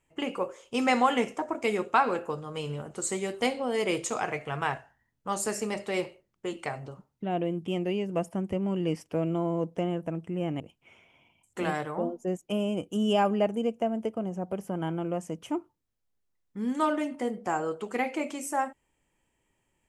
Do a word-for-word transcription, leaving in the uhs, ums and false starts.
explico? Y me molesta porque yo pago el condominio, entonces yo tengo derecho a reclamar. No sé si me estoy explicando. Claro, entiendo y es bastante molesto no tener tranquilidad en él. Claro, Entonces, eh, y hablar directamente con esa persona, ¿no lo has hecho? no lo he intentado. ¿Tú crees que quizás